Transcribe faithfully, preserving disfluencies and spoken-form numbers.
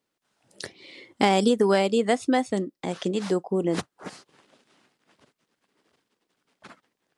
Ɛli d Wali d atmaten, akken i ddukulen.